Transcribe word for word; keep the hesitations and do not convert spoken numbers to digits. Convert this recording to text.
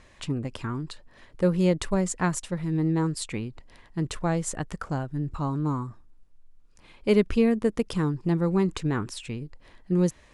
the Count, though he had twice asked for him in Mount Street, and twice at the club in Pall Mall. It appeared that the Count never went to Mount Street, and was